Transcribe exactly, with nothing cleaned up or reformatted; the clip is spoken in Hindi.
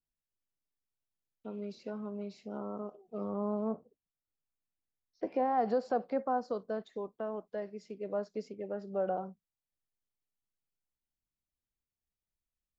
हमेशा हमेशा अ, ऐसा क्या है जो सबके पास होता है, छोटा होता है किसी के पास, किसी के पास बड़ा।